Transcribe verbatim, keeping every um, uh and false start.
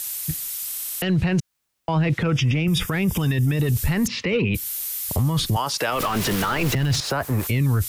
And Penn State head coach James Franklin admitted Penn State almost lost out on denying Dennis Sutton in recruiting.